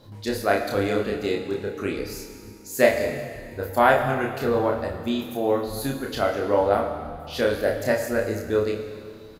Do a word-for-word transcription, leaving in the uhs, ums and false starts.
just like Toyota did with the Prius. Second, the five hundred kilowatt and V four supercharger rollout shows that Tesla is building